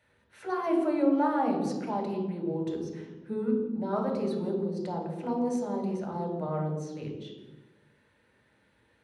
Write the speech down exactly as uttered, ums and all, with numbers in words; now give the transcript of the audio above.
Fly for your lives, cried Henry Waters, who, now that his work was done, flung aside his iron bar and sledge.